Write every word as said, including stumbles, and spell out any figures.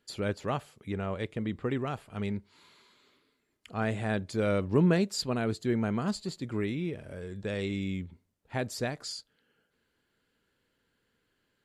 It's, it's rough. You know, it can be pretty rough. I mean, I had uh, roommates when I was doing my master's degree. Uh, they had sex